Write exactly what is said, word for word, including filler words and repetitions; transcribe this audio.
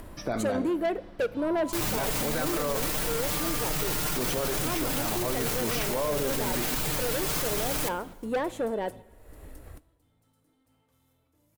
Chandigarh technology प्रवेश करण्याचा या शहरात